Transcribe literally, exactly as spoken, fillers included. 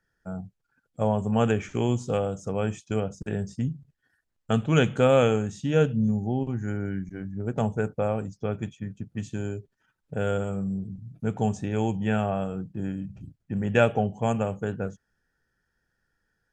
euh, avancement des choses, ça, ça va juste rester ainsi. Dans tous les cas, euh, s'il y a de nouveau, je, je, je vais t'en faire part, histoire que tu, tu puisses euh, me conseiller ou bien euh, de, de m'aider à comprendre en fait la